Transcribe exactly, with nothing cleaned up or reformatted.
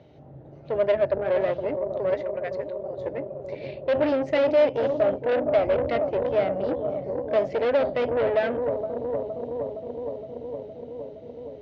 তোমাদের হয়তো ভালো লাগবে, তোমাদের সবার কাছে তো পৌঁছবে। এরপর ইনসাইডের এই কন্ট্রোল প্যালেটটা থেকে আমি কনসিলার অ্যাপ্লাই করলাম।